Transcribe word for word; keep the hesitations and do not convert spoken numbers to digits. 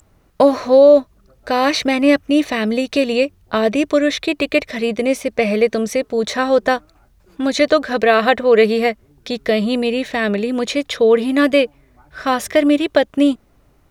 ओहो! काश मैंने अपनी फैमिली के लिए "आदिपुरुष" की टिकट खरीदने से पहले तुमसे पूछा होता। मुझे तो घबराहट हो रही है कि कहीं मेरी फैमिली मुझे छोड़ ही न दे, खासकर मेरी पत्नी।